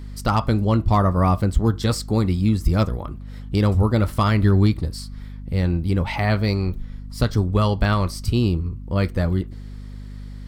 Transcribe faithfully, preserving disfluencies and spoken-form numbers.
stopping one part of our offense, we're just going to use the other one. You know, we're going to find your weakness. And, you know, having such a well-balanced team like that, we